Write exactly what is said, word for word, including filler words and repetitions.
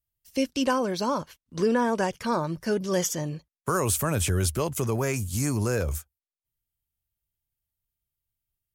fifty dollars off. Blue Nile dot com, code LISTEN. Burrow's furniture is built for the way you live.